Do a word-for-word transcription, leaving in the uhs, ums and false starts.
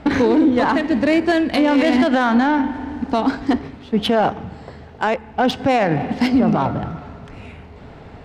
Unë, ja. Po them të drejtën e... Jam vetë të dhana. Po. Kështu që, është perë, kjo babe.